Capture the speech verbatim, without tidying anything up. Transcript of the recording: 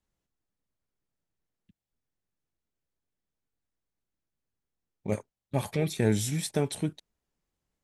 Ouais. Par contre, il y a juste un truc